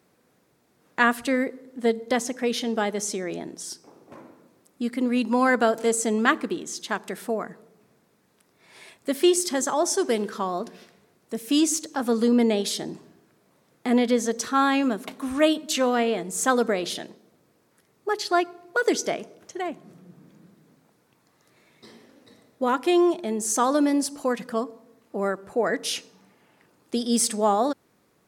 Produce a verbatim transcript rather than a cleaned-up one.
after the desecration by the Syrians. You can read more about this in Maccabees chapter four. The feast has also been called the Feast of Illumination, and it is a time of great joy and celebration, much like Mother's Day today. Walking in Solomon's portico, or porch, the east wall,